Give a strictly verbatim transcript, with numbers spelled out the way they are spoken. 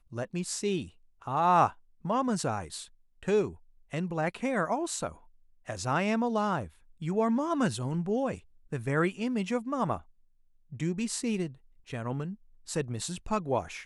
Let me see. Ah, Mama's eyes, too, and black hair also. As I am alive, you are Mama's own boy, the very image of Mama. Do be seated, gentlemen, said Missus Pugwash.